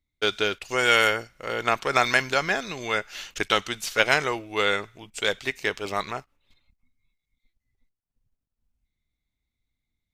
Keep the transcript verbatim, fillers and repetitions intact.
de, de trouver un, un emploi dans le même domaine ou euh, c'est un peu différent là où, euh, où tu appliques euh, présentement?